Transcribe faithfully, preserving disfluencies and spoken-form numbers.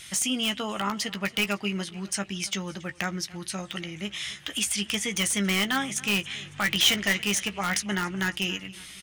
रस्सी नहीं है तो आराम से दुपट्टे का कोई मजबूत सा पीस जो हो, दुपट्टा मजबूत सा हो तो ले ले। तो इस तरीके से जैसे मैं ना इसके पार्टीशन करके इसके पार्ट्स बना बना के